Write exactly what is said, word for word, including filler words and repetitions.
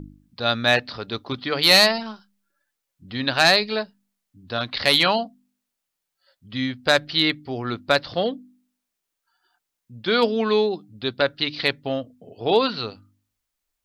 d'un maître de couturière, d'une règle, d'un crayon, du papier pour le patron, deux rouleaux de papier crépon rose,